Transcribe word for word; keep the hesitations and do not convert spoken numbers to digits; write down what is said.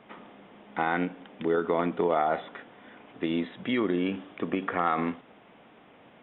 and we're going to ask this beauty to become